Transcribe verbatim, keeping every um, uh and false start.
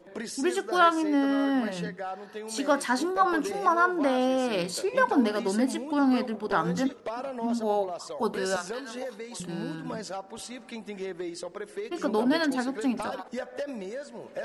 우리 집 고양이는 지가 자신감은 충만한데 실력은 내가 너네 집 고양이 애들보다 안 되는 거 같거든. 그러니까 너네는 자격증 있잖아.